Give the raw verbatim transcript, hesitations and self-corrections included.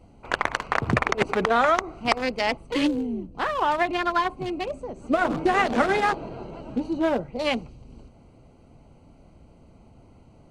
Spadaro? Hey, Dexter. Wow, already on a last name basis. Mom, Dad, hurry up! This is her, Ann.